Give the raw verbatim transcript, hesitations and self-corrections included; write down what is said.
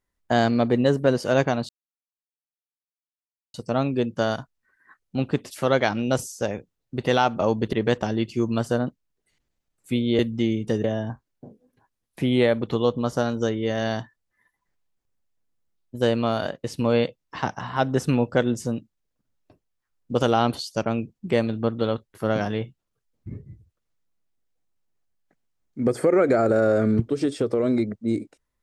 اما بالنسبة لسؤالك عن الشطرنج، انت ممكن تتفرج على الناس بتلعب او بتريبات على اليوتيوب مثلا، في يدي تد- في بطولات مثلا زي زي ما اسمه ايه، ح- حد اسمه كارلسن، بطل العالم في الشطرنج، جامد برضه لو تتفرج عليه. بتفرج على مطوشة شطرنج جديد